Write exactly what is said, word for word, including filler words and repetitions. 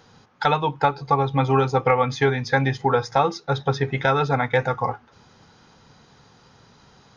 Cal adoptar totes les mesures de prevenció d'incendis forestals especificades en aquest acord.